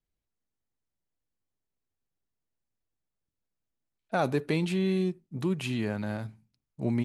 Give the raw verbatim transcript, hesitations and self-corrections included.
Ah, depende do dia, né? O